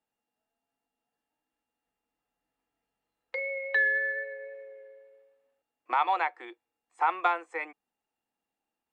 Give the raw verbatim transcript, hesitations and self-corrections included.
まもなくさんばんせん